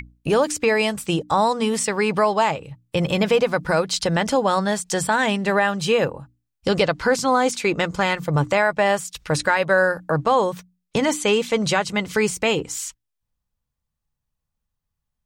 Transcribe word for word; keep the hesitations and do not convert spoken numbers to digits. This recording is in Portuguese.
You'll experience the all-new Cerebral Way, an innovative approach to mental wellness designed around you. You'll get a personalized treatment plan from a therapist, prescriber, or both in a safe and judgment-free space.